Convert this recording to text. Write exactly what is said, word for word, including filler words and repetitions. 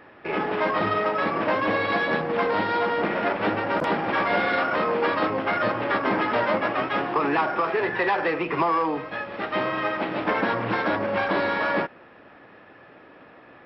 Con la actuación estelar de Vic Morrow,